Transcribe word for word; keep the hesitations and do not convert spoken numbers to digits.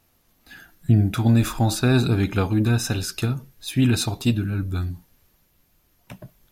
Une tournée française avec la Ruda Salska suit la sortie de l'album.